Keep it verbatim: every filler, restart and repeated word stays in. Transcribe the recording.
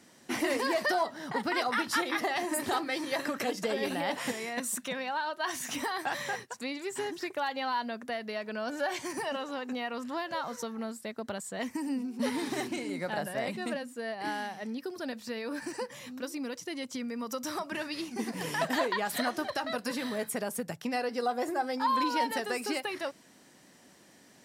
Je to úplně obyčejné znamení jako každé jiné. To je skvělá otázka. Spíš by se přikláněla no k té diagnóze. Rozhodně rozdvojená osobnost jako prase. Jako prase. Ano, jako prase. A nikomu to nepřeju. Prosím, roďte děti mimo toto období. Já se na to ptám, protože moje dcera se taky narodila ve znamení blížence. Takže...